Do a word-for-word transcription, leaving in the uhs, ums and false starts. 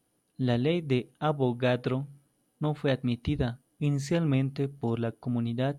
La ley de Avogadro no fue admitida inicialmente por la comunidad